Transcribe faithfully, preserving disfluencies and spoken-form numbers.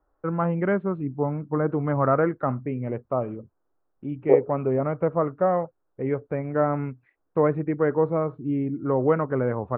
más ingresos y pon, ponle tú, mejorar el campín, el estadio. Y que cuando ya no esté Falcao, ellos tengan todo ese tipo de cosas y lo bueno que le dejó